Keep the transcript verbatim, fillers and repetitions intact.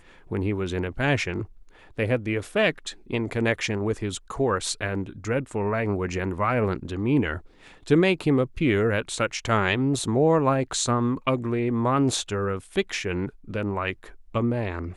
when he was in a passion, they had the effect, in connection with his coarse and dreadful language and violent demeanor, to make him appear at such times more like some ugly monster of fiction than like a man.